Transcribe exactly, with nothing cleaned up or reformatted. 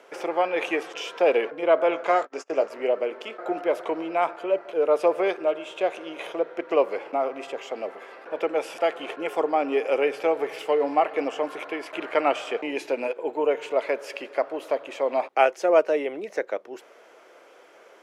Sterowanych jest cztery. Mirabelka, destylat z mirabelki, kumpia z komina, chleb razowy na liściach i chleb pytlowy na liściach szanowych. Natomiast takich nieformalnie rejestrowych swoją markę noszących to jest kilkanaście. Jest ten ogórek szlachecki, kapusta kiszona. A cała tajemnica kapusty